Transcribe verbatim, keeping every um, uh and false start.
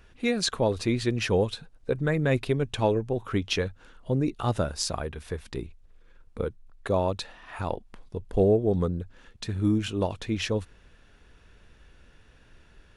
He has qualities, in short, that may make him a tolerable creature on the other side of fifty. But God help the poor woman to whose lot he shall